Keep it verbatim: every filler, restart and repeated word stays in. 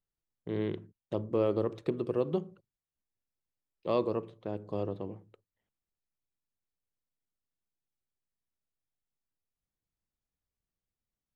مم. طب جربت كبده بالرده؟ اه جربت بتاع القاهره طبعا.